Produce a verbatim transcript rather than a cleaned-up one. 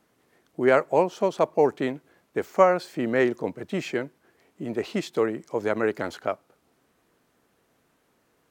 We are also supporting the first female competition in the history of the America's Cup.